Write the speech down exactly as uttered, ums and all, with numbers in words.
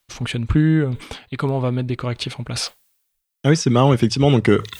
fonctionne plus, et comment on va mettre des correctifs en place. Ah oui, c'est marrant, effectivement. Donc, euh,